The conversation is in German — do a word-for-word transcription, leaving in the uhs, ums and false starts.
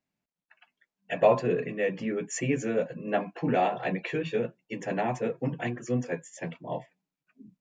Er baute in der Diözese Nampula eine Kirche, Internate und ein Gesundheitszentrum auf.